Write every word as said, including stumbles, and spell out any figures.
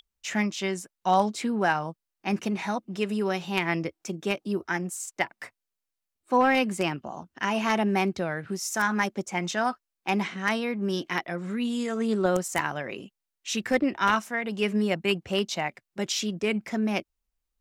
trenches all too well and can help give you a hand to get you unstuck. For example, I had a mentor who saw my potential and hired me at a really low salary. She couldn't offer to give me a big paycheck, but she did commit